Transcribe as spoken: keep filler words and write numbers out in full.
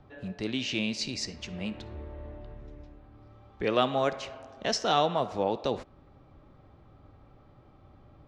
inteligência e sentimento. Pela morte, esta alma volta ao